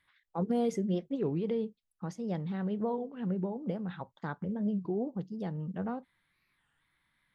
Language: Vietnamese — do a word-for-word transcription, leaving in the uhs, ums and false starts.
Họ mê sự nghiệp, ví dụ như đi, họ sẽ dành hai mươi bốn, hai mươi bốn để mà học tập, để mà nghiên cứu, họ chỉ dành đó đó